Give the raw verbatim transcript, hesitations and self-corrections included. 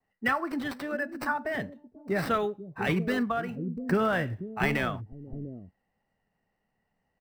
Now we can just do it at the top end. Yeah. So, how you been, buddy? Good. I know.